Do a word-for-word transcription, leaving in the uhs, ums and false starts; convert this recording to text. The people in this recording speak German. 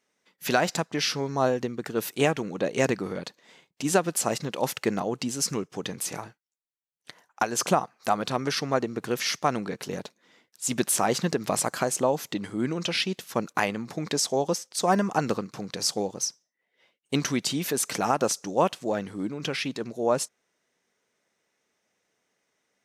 Vielleicht habt ihr schon mal den Begriff Erdung oder Erde gehört. Dieser bezeichnet oft genau dieses Nullpotential. Alles klar, damit haben wir schon mal den Begriff Spannung erklärt. Sie bezeichnet im Wasserkreislauf den Höhenunterschied von einem Punkt des Rohres zu einem anderen Punkt des Rohres. Intuitiv ist klar, dass dort, wo ein Höhenunterschied im Rohr ist,